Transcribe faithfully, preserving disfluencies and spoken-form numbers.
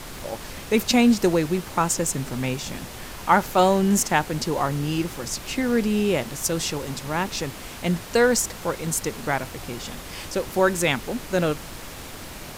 They've changed the way we process information. Our phones tap into our need for security and social interaction and thirst for instant gratification. So, for example, the, no-